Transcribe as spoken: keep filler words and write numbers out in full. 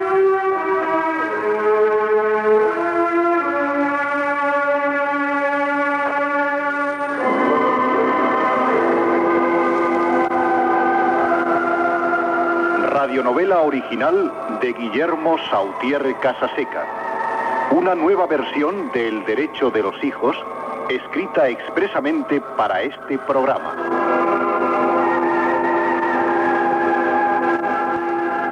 Radionovela original de Guillermo Sautier Casaseca. Una nueva versión de El derecho de los hijos, escrita expresamente para este programa.